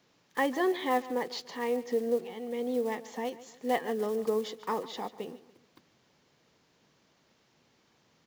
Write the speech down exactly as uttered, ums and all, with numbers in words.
I don't have much time to look at many websites, let alone go out shopping.